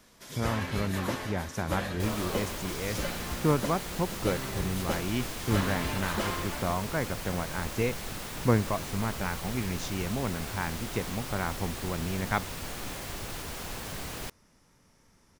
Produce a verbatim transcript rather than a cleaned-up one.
ทางธรณีวิทยาสหรัฐหรือ ยู เอส จี เอส ตรวจวัดพบเกิดแผ่นดินไหวรุนแรงขนาด หกจุดสอง ใกล้กับจังหวัดอาเจบนเกาะสุมาตราของอินโดนีเซียเมื่อวันอังคารที่เจ็ดมกราคมวันนี้นะครับ